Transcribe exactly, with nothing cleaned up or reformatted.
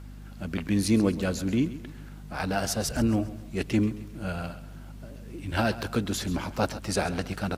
بالبنزين والجازولين على أساس أنه يتم إنهاء التكدس في محطات التزاع التي كانت